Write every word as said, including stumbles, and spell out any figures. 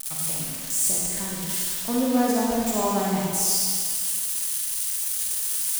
Nothing, said Candy. Only rise up and draw thy nets.